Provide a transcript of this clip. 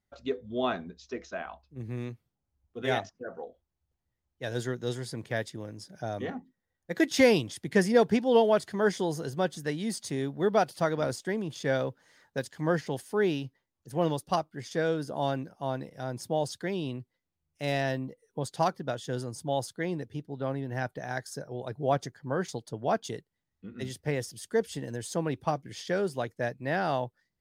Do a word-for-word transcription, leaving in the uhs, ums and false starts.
to get one that sticks out. Mm-hmm. But they yeah. had several. Yeah, those were those were some catchy ones. Um, yeah. It could change because, you know, people don't watch commercials as much as they used to. We're about to talk about a streaming show that's commercial free. It's one of the most popular shows on on on small screen, and most talked about shows on small screen that people don't even have to access, like watch a commercial to watch it. Mm-mm. They just pay a subscription, and there's so many popular shows like that now.